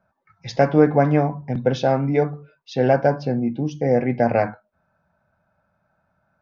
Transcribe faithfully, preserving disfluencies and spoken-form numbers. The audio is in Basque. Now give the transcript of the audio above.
Estatuek baino, enpresa handiok zelatatzen dituzte herritarrak.